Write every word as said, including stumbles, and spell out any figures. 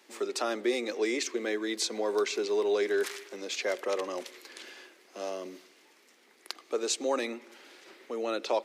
For the time being, at least, we may read some more verses a little later in this chapter. I don't know. Um, but this morning, we want to talk